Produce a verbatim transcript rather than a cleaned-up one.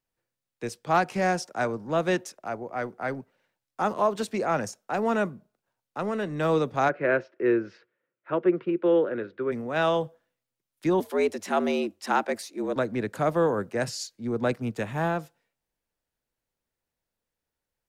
this podcast. I would love it. I will. I. I. I'll just be honest. I want to. I want to know the podcast is helping people and is doing well. Feel free to tell me topics you would like me to cover or guests you would like me to have.